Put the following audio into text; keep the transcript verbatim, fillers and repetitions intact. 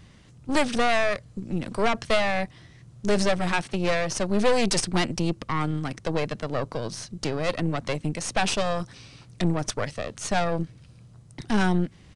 lived there, you know, grew up there, lives there for half the year. So we really just went deep on like the way that the locals do it and what they think is special and what's worth it. So um,